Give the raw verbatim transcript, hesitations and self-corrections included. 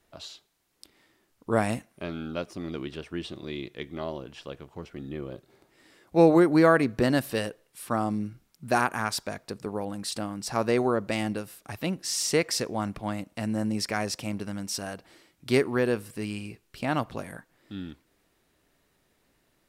us. Right. And that's something that we just recently acknowledged. Like, of course we knew it. Well, we we already benefit from that aspect of the Rolling Stones, how they were a band of, I think, six at one point, and then these guys came to them and said, get rid of the piano player. Mm.